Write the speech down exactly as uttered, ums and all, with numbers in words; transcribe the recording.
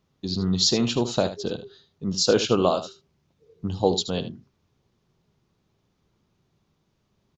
is an essential factor in the social life in Holzmaden.